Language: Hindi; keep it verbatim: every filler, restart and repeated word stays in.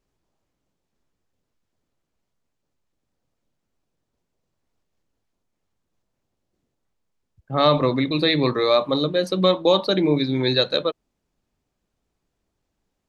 हाँ ब्रो, बिल्कुल सही बोल रहे हो आप। मतलब ऐसे ब- बहुत सारी मूवीज में मिल जाता है पर।